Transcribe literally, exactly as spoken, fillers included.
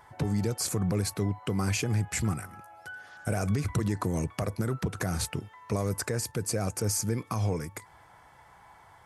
povídat s fotbalistou Tomášem Hipšmanem. Rád bych poděkoval partneru podcastu, plavecké speciálce Swim Aholic.